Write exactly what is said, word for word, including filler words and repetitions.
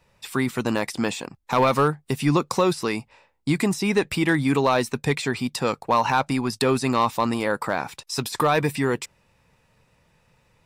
free for the next mission. However, if you look closely, you can see that Peter utilized the picture he took while Happy was dozing off on the aircraft. Subscribe if you're a